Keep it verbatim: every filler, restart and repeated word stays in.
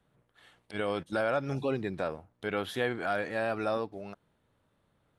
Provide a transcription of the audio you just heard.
Pero la verdad nunca lo he intentado. Pero sí he, he hablado con